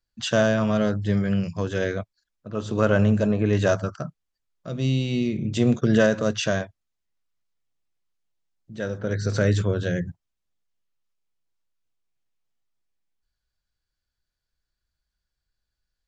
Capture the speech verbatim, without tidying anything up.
चाहे हमारा gym Vim हो जाएगा। मतलब सुबह रनिंग करने के लिए जाता था, अभी जिम खुल जाए तो अच्छा है, ज्यादातर एक्सरसाइज हो जाएगा।